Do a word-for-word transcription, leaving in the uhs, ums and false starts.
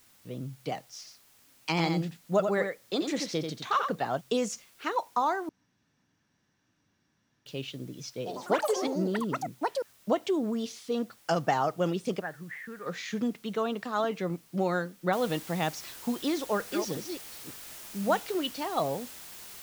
debts. And what we're interested to talk about is how are education these days? What does it mean? What do we think about when we think about who should or shouldn't be going to college, or more relevant, perhaps, who is or isn't? What can we tell